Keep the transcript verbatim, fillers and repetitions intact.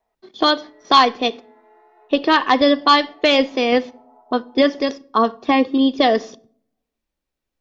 Short-sighted, he could identify faces from a distance of ten meters.